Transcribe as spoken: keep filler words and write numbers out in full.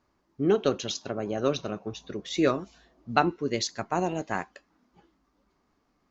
No tots els treballadors de la construcció van poder escapar de l'atac.